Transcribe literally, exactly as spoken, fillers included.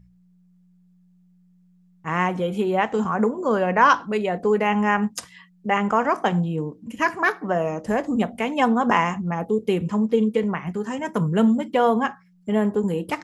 À vậy thì á, tôi hỏi đúng người rồi đó. Bây giờ tôi đang um, đang có rất là nhiều cái thắc mắc về thuế thu nhập cá nhân á bà, mà tôi tìm thông tin trên mạng tôi thấy nó tùm lum hết trơn á, cho nên tôi nghĩ chắc